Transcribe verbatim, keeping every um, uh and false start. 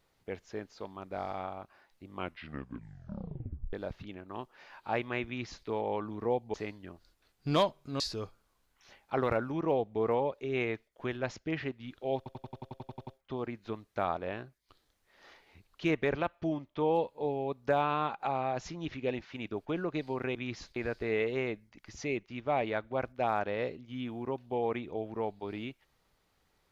per sé, insomma, da immagine del- della fine, no? Hai mai visto l'Uroboro segno? No, non ho visto. Allora, l'Uroboro è quella specie di otto orizzontale che per l'appunto oh, dà, ah, significa l'infinito. Quello che vorrei visto da te è d- se ti vai a guardare gli urobori o urobori